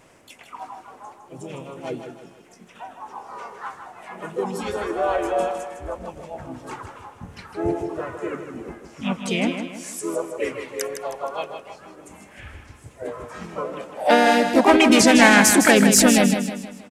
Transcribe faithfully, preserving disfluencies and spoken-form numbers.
有这种阿姨，Komisi saya ialah yang mempunyai Okey. Uh, pokoknya dia sana suka emisione.